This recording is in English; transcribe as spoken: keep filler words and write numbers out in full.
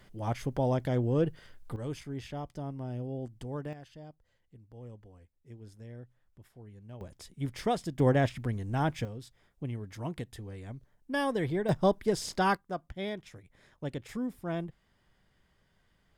watch football like I would, grocery shopped on my old DoorDash app, and boy, oh boy, it was there before you know it. You've trusted DoorDash to bring you nachos when you were drunk at two a.m. Now they're here to help you stock the pantry. Like a true friend,